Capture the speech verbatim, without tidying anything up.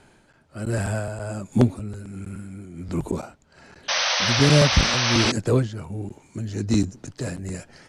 معناها ممكن ندركوها. بداية أني أتوجه من جديد بالتهنئة